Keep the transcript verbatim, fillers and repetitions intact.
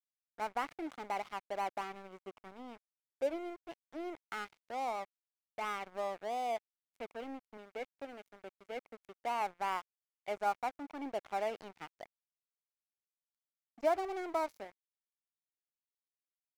و وقتی میخوایم برای هفته بعد برنامه‌ریزی کنیم ببینیم که این اهداف در واقع چطوری میتونیم بسپریمشون به چیزای کوچیک‌تر و اضافه‌شون کنیم به کارهای این هفته. یادمون هم باشه